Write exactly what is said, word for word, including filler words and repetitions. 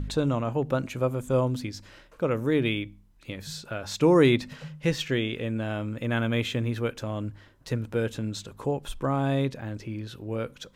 on a whole bunch of other films. He's got a really you know uh, storied history in um, in animation. He's worked on Tim Burton's The Corpse Bride, and he's worked